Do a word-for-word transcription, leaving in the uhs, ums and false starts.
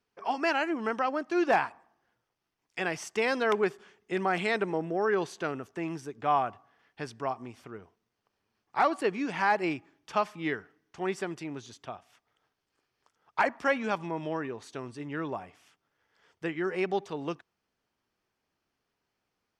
Oh man, I didn't remember I went through that. And I stand there with, in my hand, a memorial stone of things that God has brought me through. I would say if you had a tough year, twenty seventeen was just tough. I pray you have memorial stones in your life that you're able to look